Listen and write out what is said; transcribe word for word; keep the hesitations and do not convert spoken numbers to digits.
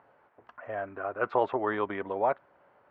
And uh, that's also where you'll be able to watch